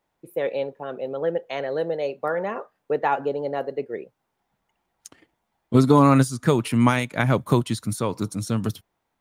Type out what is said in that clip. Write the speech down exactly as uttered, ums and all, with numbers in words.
their income and, elim- and eliminate burnout without getting another degree. What's going on? This is Coach Mike. I help coaches, consultants, and some